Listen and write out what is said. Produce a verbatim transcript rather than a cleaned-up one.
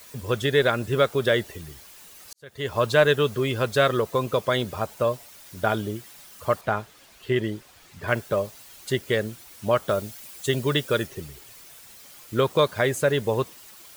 भोजी रांधिबाकू जाइथिली। सेठी हजार रु दुई हजार लोकंक पई भात डाली खटा खीरी घांट चिकेन मटन चिंगुड़ी करिथिली। लोक खाई सारी बहुत